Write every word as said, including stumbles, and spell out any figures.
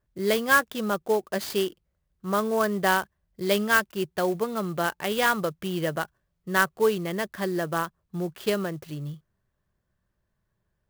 ꯂꯩꯉꯥꯛꯀꯤ ꯃꯀꯣꯛ ꯑꯁꯤ ꯃꯉꯣꯟꯗ ꯂꯩꯉꯥꯛꯀꯤ ꯇꯧꯕ ꯉꯝꯕ ꯑꯌꯥꯝꯕ ꯄꯤꯔꯕ ꯅꯥꯀꯣꯏꯅꯅ ꯈꯜꯂꯕ ꯃꯨꯈ꯭ꯌ ꯃꯟꯇ꯭ꯔꯤꯅꯤ꯫